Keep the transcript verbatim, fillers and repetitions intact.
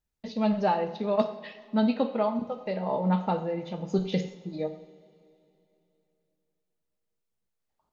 piace mangiare, il cibo, non dico pronto, però una fase, diciamo, successiva.